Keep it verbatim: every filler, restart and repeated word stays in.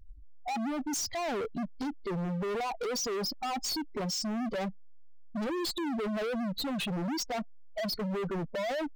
er blevet beskrevet i digte, noveller, essays og artikler siden da. Med i studiet har jeg de to journalister, Asger Høgel Boye